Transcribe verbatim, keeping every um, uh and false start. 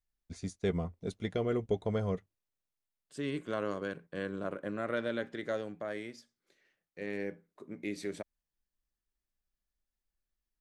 el sistema. Explícamelo un poco mejor. Sí, claro, a ver, en, la- en una red eléctrica de un país, eh, y si